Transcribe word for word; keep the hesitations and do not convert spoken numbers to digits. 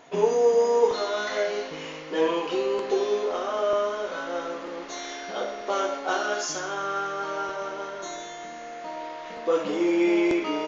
Buhay ng gintong araw at pag-asa, pag-ibig.